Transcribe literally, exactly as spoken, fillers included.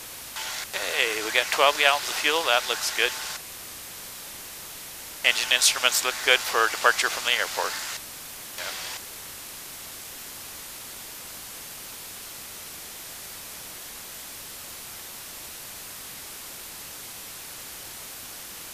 Okay, we got twelve gallons of fuel. That looks good. Engine instruments look good for departure from the airport. Yeah.